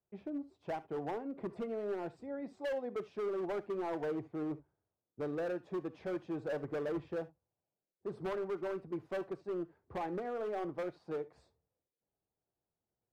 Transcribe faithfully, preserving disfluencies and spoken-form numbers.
Chapter one, continuing our series, slowly but surely working our way through the letter to the churches of Galatia. This morning we're going to be focusing primarily on verse six.